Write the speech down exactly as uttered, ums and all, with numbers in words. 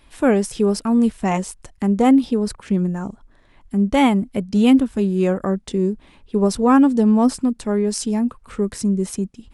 First he was only fast, and then he was criminal. And then, at the end of a year or two, he was one of the most notorious young crooks in the city,